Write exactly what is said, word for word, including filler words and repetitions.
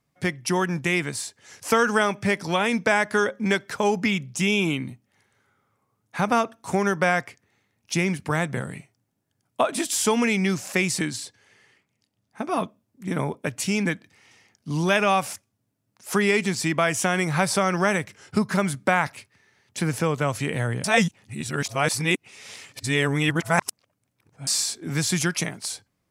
pick Jordan Davis. Third round pick linebacker Nakobe Dean. How about cornerback James Bradbury? Oh, just so many new faces. How about, you know, a team that led off free agency by signing Hassan Reddick, who comes back to the Philadelphia area. This is your chance.